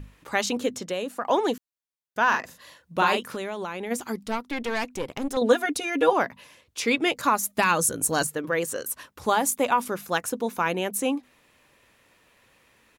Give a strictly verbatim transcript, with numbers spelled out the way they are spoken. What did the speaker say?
Impression kit today for only five dollars. Byte clear aligners are doctor-directed and delivered to your door. Treatment costs thousands less than braces. Plus, they offer flexible financing,